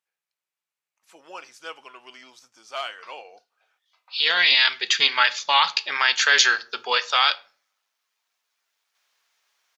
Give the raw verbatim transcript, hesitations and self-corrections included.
for one, he's never going to really lose the desire at all. Here I am between my flock and my treasure, the boy thought.